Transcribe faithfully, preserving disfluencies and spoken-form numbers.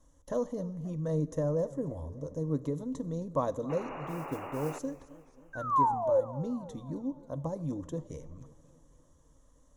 Tell him he may tell everyone that they were given to me by the late Duke of Dorset, and given by me to you, and by you to him."